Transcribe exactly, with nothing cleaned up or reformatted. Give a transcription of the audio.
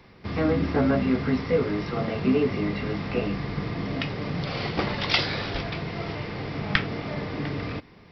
Killing some of your pursuers will make it easier to escape.